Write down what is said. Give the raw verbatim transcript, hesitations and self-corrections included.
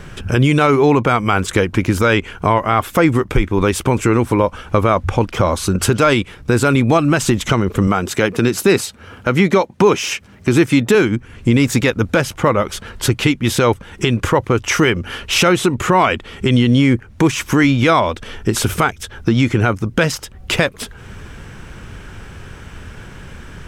And you know all about Manscaped because they are our favourite people. They sponsor an awful lot of our podcasts. And today, there's only one message coming from Manscaped, and it's this. Have you got bush? Because if you do, you need to get the best products to keep yourself in proper trim. Show some pride in your new bush-free yard. It's a fact that you can have the best kept